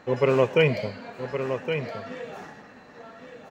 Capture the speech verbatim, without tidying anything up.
Voy para los treinta. Voy para los treinta.